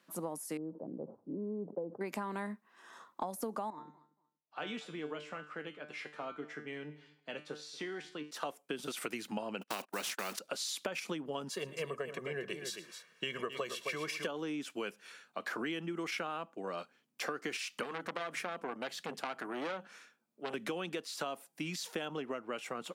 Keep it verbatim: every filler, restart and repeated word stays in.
bowl soup and the huge bakery counter, also gone. I used to be a restaurant critic at the Chicago Tribune, and it's a seriously tough business for these mom-and-pop restaurants, especially ones in immigrant communities. You can replace Jewish delis with a Korean noodle shop or a Turkish doner kebab shop or a Mexican taqueria. When the going gets tough, these family-run restaurants